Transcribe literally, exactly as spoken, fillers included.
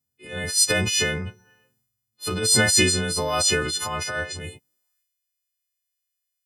an extension. So this next season is the last year of his contract. We